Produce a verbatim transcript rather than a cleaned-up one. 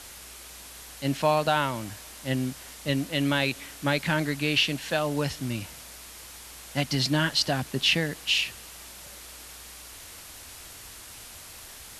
and fall down, and and, and my, my congregation fell with me. That does not stop the church.